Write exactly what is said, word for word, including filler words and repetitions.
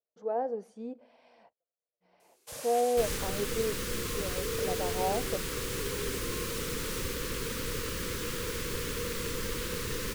Bourgeoise aussi, très arrêtée aussi, heu, sur l'apparence.